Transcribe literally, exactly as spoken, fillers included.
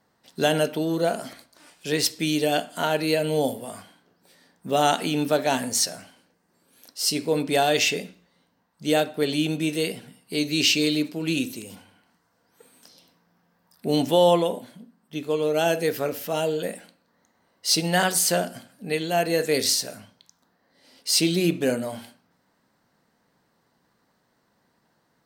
La natura respira aria nuova, va in vacanza, si compiace di acque limpide e di cieli puliti. Un volo di colorate farfalle si innalza nell'aria tersa, si librano